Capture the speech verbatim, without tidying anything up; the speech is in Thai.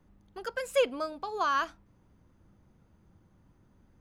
มันก็เป็นสิทธิ์มึงปะวะ